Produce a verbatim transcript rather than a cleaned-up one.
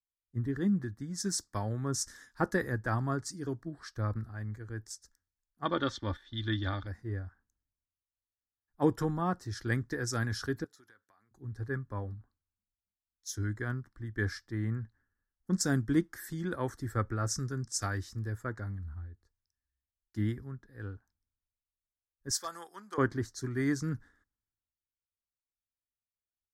In die Rinde dieses Baumes hatte er damals ihre Buchstaben eingeritzt, aber das war viele Jahre her. Automatisch lenkte er seine Schritte zu der Bank unter dem Baum. Zögernd blieb er stehen, und sein Blick fiel auf die verblassenden Zeichen der Vergangenheit. G und L. Es war nur undeutlich zu lesen,